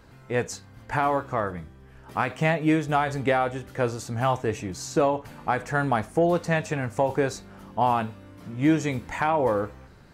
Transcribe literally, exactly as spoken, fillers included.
It's power carving. I can't use knives and gouges because of some health issues, so I've turned my full attention and focus on using power